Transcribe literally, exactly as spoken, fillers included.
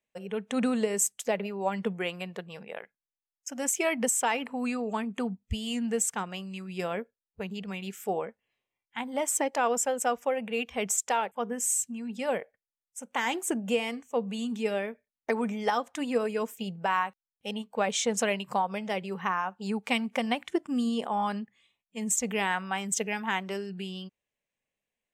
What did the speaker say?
you know, to-do list that we want to bring into New Year. So this year, decide who you want to be in this coming New Year, twenty twenty-four. And let's set ourselves up for a great head start for this new year. So thanks again for being here. I would love to hear your feedback, any questions or any comment that you have. You can connect with me on Instagram, my Instagram handle being